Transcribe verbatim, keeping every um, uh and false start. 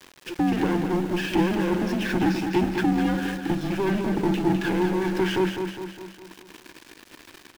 Die beiden roten Sterne haben sich für das Endturnier der jeweiligen Kontinentalmeisterschaft